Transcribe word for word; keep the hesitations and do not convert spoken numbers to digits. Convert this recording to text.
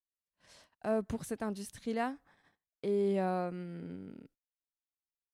euh, pour cette industrie-là. Et, euh,